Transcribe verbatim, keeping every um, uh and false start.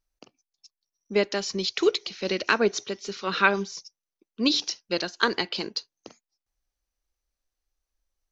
Wer das nicht tut, gefährdet Arbeitsplätze, Frau Harms, nicht wer das anerkennt.